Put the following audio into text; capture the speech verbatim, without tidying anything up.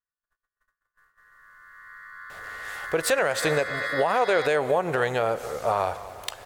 But it's interesting that while they're there wondering, uh, uh,